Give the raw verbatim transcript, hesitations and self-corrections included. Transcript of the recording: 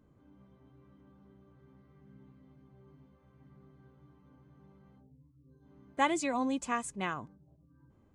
That is your only task now.